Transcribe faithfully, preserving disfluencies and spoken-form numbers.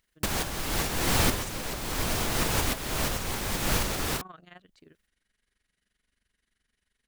Wrong attitude.